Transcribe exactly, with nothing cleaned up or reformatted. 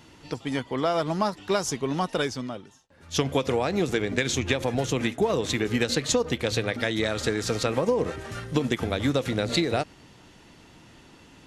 Piñas coladas, lo más clásicos, los más tradicionales. Son cuatro años de vender sus ya famosos licuados y bebidas exóticas en la calle Arce de San Salvador, donde con ayuda financiera